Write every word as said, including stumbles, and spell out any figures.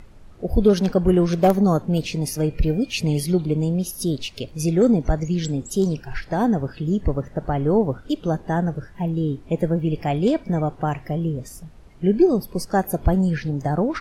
У художника были уже давно отмечены свои привычные излюбленные местечки – зеленые подвижные тени каштановых, липовых, тополевых и платановых аллей этого великолепного парка леса. Любил он спускаться по нижним дорожкам